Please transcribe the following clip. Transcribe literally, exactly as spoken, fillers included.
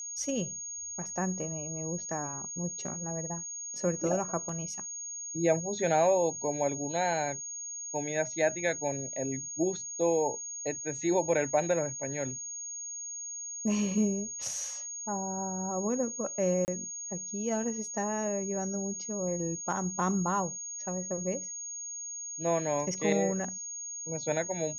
Sí, bastante, me, me gusta mucho, la verdad, sobre Y, todo ha- la japonesa. y han fusionado como alguna comida asiática con el gusto excesivo por el pan de los españoles. Ah, bueno, co- eh, aquí ahora se está llevando mucho el pan, pan bao, ¿sabes lo que es? No, no, Es como que una, me suena como un